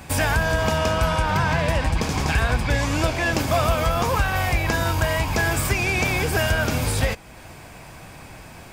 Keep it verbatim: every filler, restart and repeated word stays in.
I've been looking for a way to make the seasons change.